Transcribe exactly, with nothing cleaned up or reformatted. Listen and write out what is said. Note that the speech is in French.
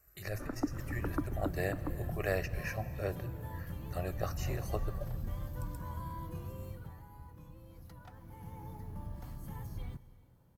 Il a fait ses études secondaires au collège de Champ-Eudes dans le quartier Rosemont.